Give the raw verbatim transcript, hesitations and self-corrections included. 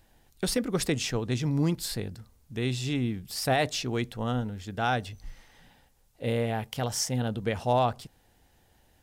Eu sempre gostei de show, desde muito cedo. Desde sete, oito anos de idade. É aquela cena do berroque.